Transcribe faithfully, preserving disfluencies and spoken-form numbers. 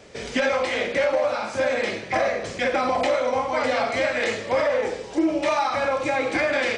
Quiero que, que bola hacer, hey, que estamos a fuego, vamos allá, viene, hey, Cuba, pero que hay tiene.